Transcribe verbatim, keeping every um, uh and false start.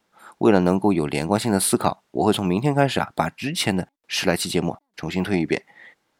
为了能够有连贯性的思考，我会从明天开始啊，把之前的十来期节目重新推一遍。